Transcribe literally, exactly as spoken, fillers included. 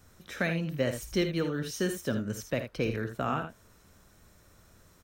Trained vestibular system, the spectator thought.